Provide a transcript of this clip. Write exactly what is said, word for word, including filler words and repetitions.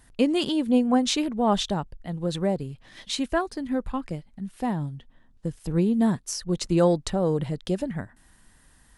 In the evening, when she had washed up and was ready, she felt in her pocket and found the three nuts which the old toad had given her.